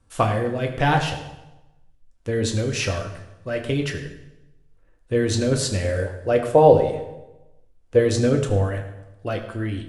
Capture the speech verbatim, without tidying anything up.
fire like passion. There is no shark like hatred. There is no snare like folly. There is no torrent like greed.